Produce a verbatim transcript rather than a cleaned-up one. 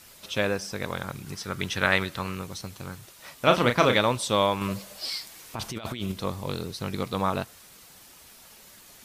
Mercedes, che poi iniziano a vincere Hamilton costantemente. Tra l'altro peccato che Alonso mh, partiva quinto, se non ricordo male.